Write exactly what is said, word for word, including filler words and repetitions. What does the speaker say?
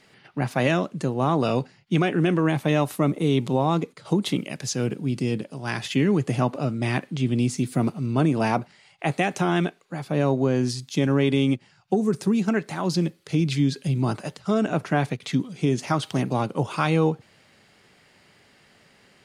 Rafael DeLallo. You might remember Rafael from a blog coaching episode we did last year with the help of Matt Giovanisi from Money Lab. At that time, Rafael was generating over three hundred thousand page views a month, a ton of traffic to his houseplant blog, Ohio